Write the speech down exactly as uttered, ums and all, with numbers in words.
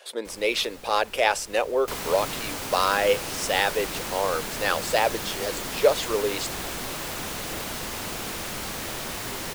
Sportsman's Nation Podcast Network, brought to you by Savage Arms. Now, Savage has just released